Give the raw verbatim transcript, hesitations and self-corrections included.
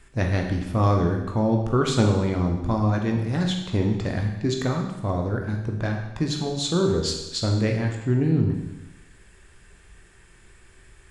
The happy father called personally on Pod and asked him to act as godfather at the baptismal service Sunday afternoon.